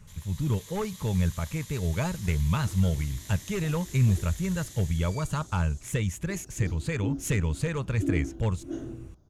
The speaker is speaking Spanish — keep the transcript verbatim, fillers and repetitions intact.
Futuro hoy con el paquete hogar de Más Móvil. Adquiérelo en nuestras tiendas o vía WhatsApp al seis tres cero cero cero cero tres tres por